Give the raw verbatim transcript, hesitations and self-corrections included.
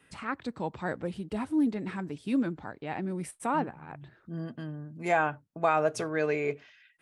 tactical part, but he definitely didn't have the human part yet. I mean, we saw that. Mm-mm. Yeah. Wow. That's a really